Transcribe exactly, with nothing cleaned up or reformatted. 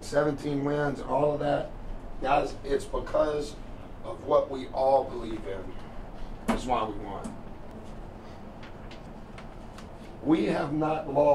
seventeen wins and all of that, guys, it's because of what we all believe in. That's why we won. We have not lost.